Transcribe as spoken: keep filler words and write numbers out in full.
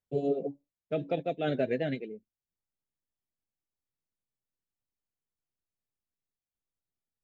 तो कब कब का प्लान कर रहे थे आने के लिए?